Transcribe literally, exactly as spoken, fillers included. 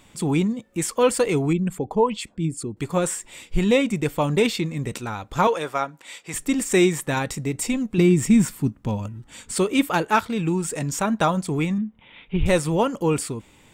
This win is also a win for Coach Pitso because he laid the foundation in the club. However, he still says that the team plays his football. So if Al Ahly lose and Sundowns win, he has won also.